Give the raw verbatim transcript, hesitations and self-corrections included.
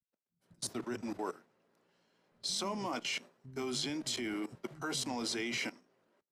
It's the written word. So much goes into the personalization